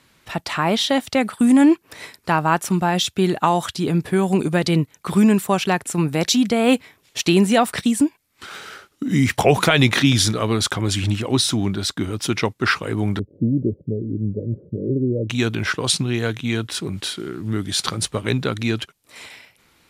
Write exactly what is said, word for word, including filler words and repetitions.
Parteichef der Grünen. Da war zum Beispiel auch die Empörung über den grünen Vorschlag zum Veggie Day. Stehen Sie auf Krisen? Ich brauche keine Krisen, aber das kann man sich nicht aussuchen. Das gehört zur Jobbeschreibung dazu, dass man eben ganz schnell reagiert, entschlossen reagiert und äh, möglichst transparent agiert.